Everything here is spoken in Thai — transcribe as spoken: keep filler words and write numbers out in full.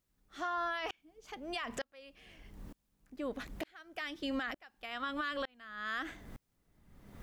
เฮ้ยฉันอยากจะไปอยู่ท่ามกลางหิมะกับแกมากๆเลยนะ